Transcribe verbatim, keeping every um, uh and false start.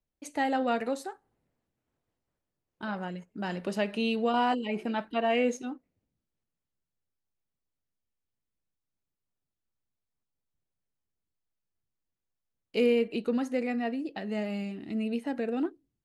¿Está el agua rosa? Ah, vale, vale. Pues aquí igual hay zonas para eso. Eh, ¿y cómo es de grande allí- de- en Ibiza, perdona?